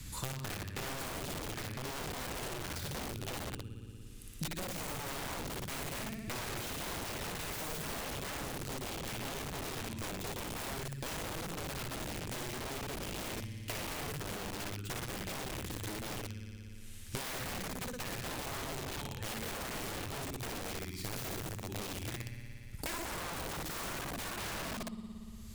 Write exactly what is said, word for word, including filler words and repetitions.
không thể